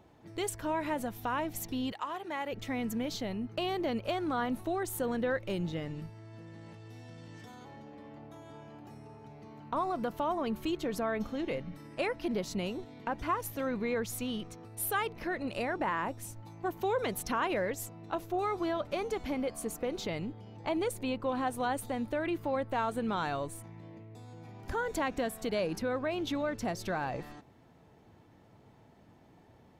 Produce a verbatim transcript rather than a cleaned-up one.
This car has a five-speed automatic transmission and an inline four-cylinder engine. All of the following features are included: air conditioning, a pass-through rear seat, side curtain airbags, performance tires, a four-wheel independent suspension, and this vehicle has less than thirty-four thousand miles. Contact us today to arrange your test drive.